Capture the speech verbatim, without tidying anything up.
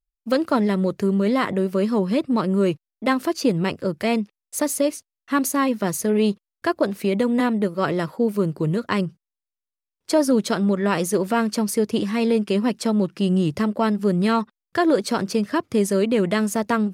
vẫn còn là một thứ mới lạ đối với hầu hết mọi người, đang phát triển mạnh ở Kent, Sussex, Hampshire và Surrey, các quận phía đông nam được gọi là khu vườn của nước Anh. Cho dù chọn một loại rượu vang trong siêu thị hay lên kế hoạch cho một kỳ nghỉ tham quan vườn nho, các lựa chọn trên khắp thế giới đều đang gia tăng